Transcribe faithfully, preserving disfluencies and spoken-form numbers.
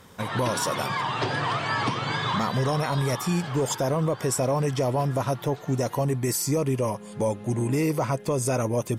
بار زدند. مأموران امنیتی دختران و پسران جوان و حتی کودکان بسیاری را با گلوله و حتی ضربات